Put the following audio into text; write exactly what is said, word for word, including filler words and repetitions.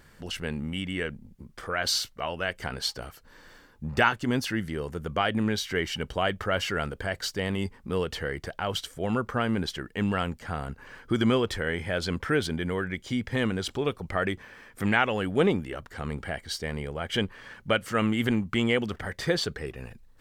establishment, media, press, all that kind of stuff. Documents reveal that the Biden administration applied pressure on the Pakistani military to oust former Prime Minister Imran Khan, who the military has imprisoned in order to keep him and his political party from not only winning the upcoming Pakistani election, but from even being able to participate in it.